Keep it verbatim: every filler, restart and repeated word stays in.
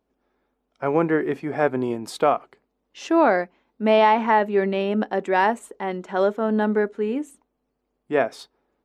I wonder if you have any in stock. Sure. May I have your name, address, and telephone number, please? Yes.